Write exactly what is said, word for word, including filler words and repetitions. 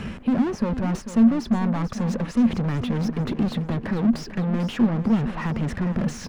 He also thrust several small boxes of safety matches into each of their coats and made sure Bluff had his compass.